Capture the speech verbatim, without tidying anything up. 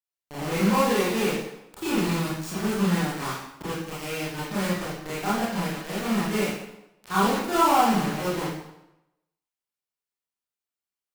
멤버들에게 팀이 지구분해한다 이렇게 나타냈을 때 깜짝 놀랐다 했었는데 아웃도어하는 멤버들